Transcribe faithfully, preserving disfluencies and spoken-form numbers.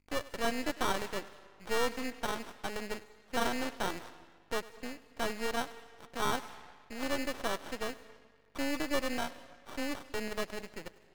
രണ്ട് കാലുകൾ, jogging pants അല്ലെങ്കിൽ ഫ്ലാനൽ പാൻസ്, തൊപ്പി, കയ്യുറ, സ്കാർഫ്, ഈരണ്ട് ഷർട്ടുകൾ, ചൂടുവരുന്ന ഷൂസ് എന്നിവ ധരിക്കുക.